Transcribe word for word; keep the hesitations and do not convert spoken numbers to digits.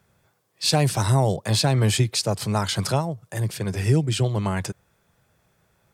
Zijn verhaal en zijn muziek staat vandaag centraal. En ik vind het heel bijzonder, Maarten,